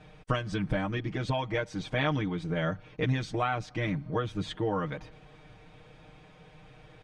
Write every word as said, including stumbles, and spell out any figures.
friends and family, because all Getz' family was there in his last game. Where's the score of it?